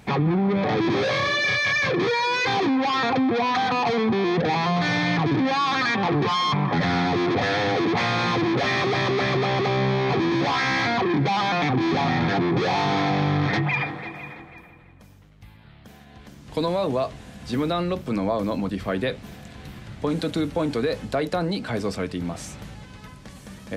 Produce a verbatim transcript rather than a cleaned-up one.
このワウはジムダンロップのワウのモディファイでポイントトゥーポイントで大胆に改造されています。